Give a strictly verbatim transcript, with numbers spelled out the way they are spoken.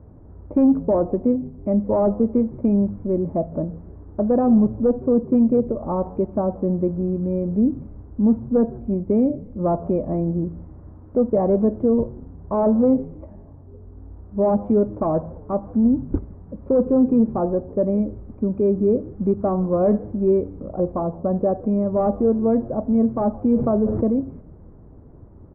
Think positive and positive things will happen. अगर आप मुस्बत सोचेंगे तो आपके साथ ज़िंदगी में भी मुस्बत चीज़ें वाक़ई आएंगी। तो प्यारे बच्चों, ऑलवेज वॉच योर थॉट्स, अपनी सोचों की हिफाजत करें, क्योंकि ये बिकम वर्ड्स, ये अल्फाज बन जाते हैं। वॉच योर वर्ड्स, अपने अल्फाज की हिफाजत करें।